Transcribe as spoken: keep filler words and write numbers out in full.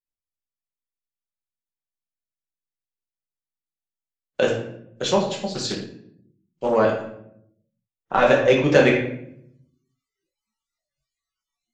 Heu, je pense je pense aussi. Ouais. Ave écoute avec